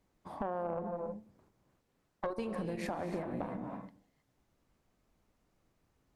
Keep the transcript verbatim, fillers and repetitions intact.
后头顶可能少一点吧。